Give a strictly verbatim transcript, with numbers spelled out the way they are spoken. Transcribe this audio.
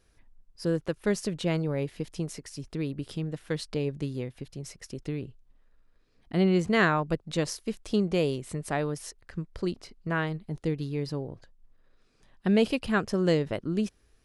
so that the first of January fifteen sixty-three became the first day of the year fifteen sixty-three. And it is now but just fifteen days since I was complete nine and thirty years old. I make account to live at least